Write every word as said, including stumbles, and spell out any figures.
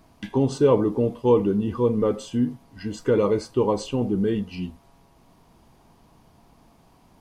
Il conserve le contrôle de Nihonmatsu jusqu'à la restauration de Meiji.